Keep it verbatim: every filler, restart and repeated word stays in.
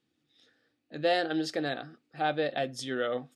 And then I'm just going to have it at zero